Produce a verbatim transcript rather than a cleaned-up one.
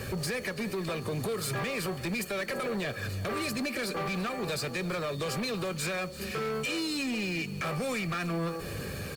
Dotzè capítol del concurs més optimista de Catalunya. Avui és dimecres dinou de setembre del dos mil dotze i avui, Manu,